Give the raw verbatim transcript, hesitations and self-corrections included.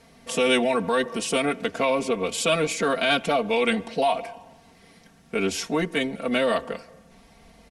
Say they want to break the Senate because of a sinister anti-voting plot that is sweeping America.